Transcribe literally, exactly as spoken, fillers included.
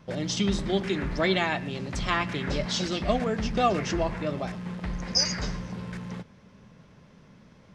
And she was looking right at me and attacking, yet she's like, oh, where'd you go? And she walked the other way.